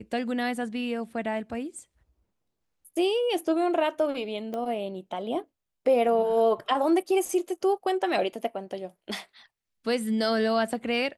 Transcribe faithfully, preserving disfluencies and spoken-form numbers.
¿Tú alguna vez has vivido fuera del país? Sí, estuve un rato viviendo en Italia, pero ¿a dónde quieres irte tú? Cuéntame, ahorita te cuento yo. Pues no lo vas a creer,